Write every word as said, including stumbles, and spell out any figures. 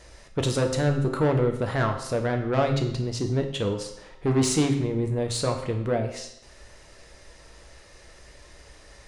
But as I turned the corner of the house, I ran right into Missus Mitchell's, who received me with no soft embrace.